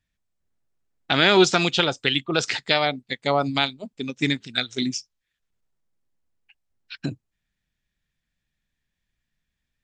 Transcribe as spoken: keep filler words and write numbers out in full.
A mí me gustan mucho las películas que acaban, que acaban mal, ¿no? Que no tienen final feliz.